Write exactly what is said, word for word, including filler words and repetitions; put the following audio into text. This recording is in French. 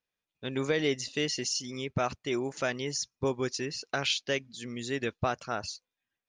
Le nouvel édifice est signé par Theophannis Bobotis, architecte du musée de Patras.